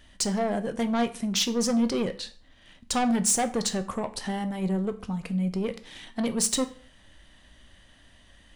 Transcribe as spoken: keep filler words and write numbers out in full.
to her that they might think she was an idiot. Tom had said that her cropped hair made her look like an idiot, and it was too